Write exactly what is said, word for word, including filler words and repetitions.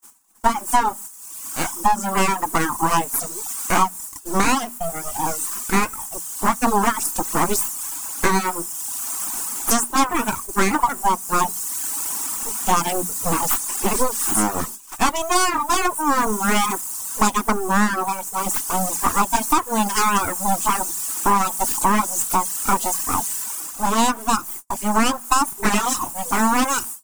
But so, those are roundabout words. And my theory is, uh, looking west, of course, um, just never bothered with, like, getting nice things. I mean, there, there's, um, uh, like, at the mall, there's nice things, but, like, there's definitely an area of New Town where, like, the stores and stuff are just, like, we have this. If you want this, buy it. If you don't want it,